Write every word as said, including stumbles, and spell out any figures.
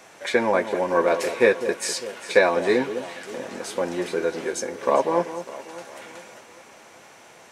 like the one we're about to hit, that's challenging, and this one usually doesn't give us any problem.